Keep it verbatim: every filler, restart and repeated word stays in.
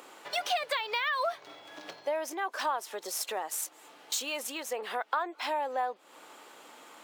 You can't die now! There is no cause for distress. She is using her unparalleled